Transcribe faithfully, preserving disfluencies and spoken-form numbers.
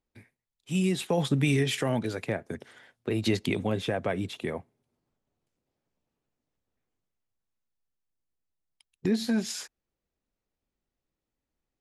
He is supposed to be as strong as a captain, but he just get one shot by each kill. This is